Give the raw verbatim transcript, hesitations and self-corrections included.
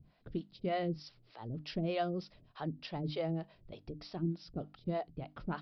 creatures, follow trails, hunt treasure, they dig sand sculpture, get crafts.